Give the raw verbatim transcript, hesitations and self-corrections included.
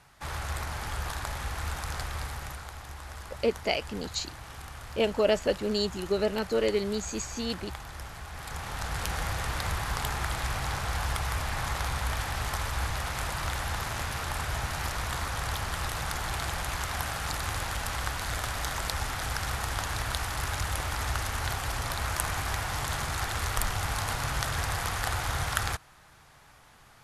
E tecnici. E ancora Stati Uniti, il governatore del Mississippi